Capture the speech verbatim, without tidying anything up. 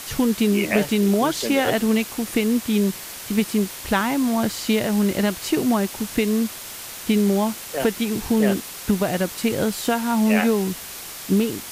hun, din, ja, hvis din mor siger, at hun ikke kunne finde din... Hvis din plejemor siger, at hun adoptivmor ikke kunne finde din mor, ja. fordi hun, ja. du var adopteret, så har hun ja. jo ment